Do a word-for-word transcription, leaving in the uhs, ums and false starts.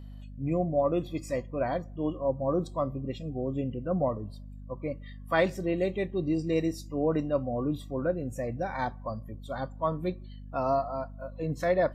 new modules which Sitecore adds, those uh, modules configuration goes into the modules. Okay, files related to this layer is stored in the modules folder inside the app config. So app config uh, uh, inside app